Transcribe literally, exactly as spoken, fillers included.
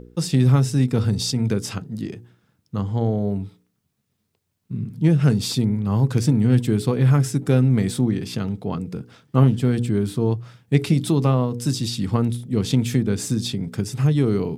其实它是一个很新的产业，然后嗯，因为很新，然后可是你会觉得说，哎，它是跟美术也相关的，然后你就会觉得说，哎，可以做到自己喜欢、有兴趣的事情，可是它又有